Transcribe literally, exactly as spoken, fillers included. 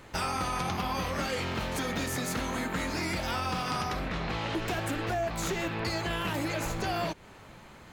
Alright, so this is who we really are. We got some bad shit in our history.